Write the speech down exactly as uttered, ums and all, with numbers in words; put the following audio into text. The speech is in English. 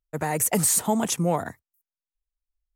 bags, and so much more.